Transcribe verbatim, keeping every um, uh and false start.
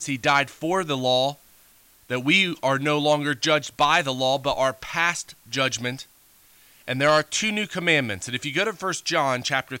He died for the law, that we are no longer judged by the law, but are past judgment. And there are two new commandments. And if you go to First John chapter